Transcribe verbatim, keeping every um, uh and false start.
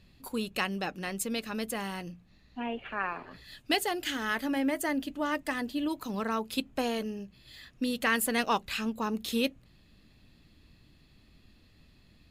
คุยกันแบบนั้นใช่ไหมคะแม่แจนใช่ค่ะแม่แจนขาทำไมแม่แจนคิดว่าการที่ลูกของเราคิดเป็นมีการแสดงออกทางความคิด